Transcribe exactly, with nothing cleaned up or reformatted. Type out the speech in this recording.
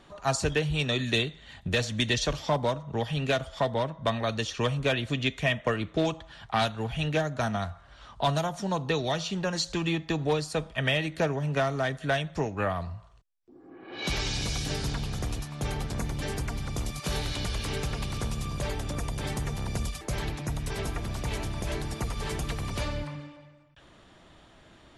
আছে হিনইলে দেশ বিদেশের খবর রোহিঙ্গার খবর বাংলাদেশ রোহিঙ্গা রিফিউজি ক্যাম্পের report R Rohingya Gaana অনারা ফোনদে Washington studio to voice of America Rohingya lifeline programme